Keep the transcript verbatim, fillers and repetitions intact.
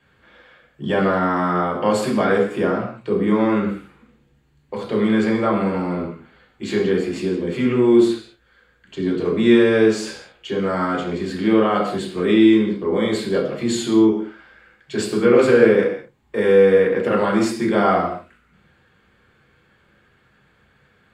για να πάω στη Βαλένθια, το οποίο οκτώ μήνες δεν ήταν μόνο είσαι και θυσίες με φίλους, και ιδιοτροπίες, και να κοιμηθείς γλύωρα, ξυπνήσεις πρωί, τις προπονήσεις σου, διατροφή σου. Και στο τέλος ε, ε, ε, τραυματίστηκα